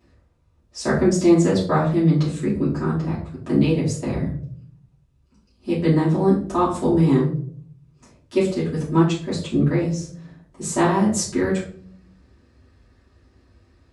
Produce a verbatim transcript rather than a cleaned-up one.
Circumstances brought him into frequent contact with the natives there. A benevolent, thoughtful man, gifted with much Christian grace, the sad spiritual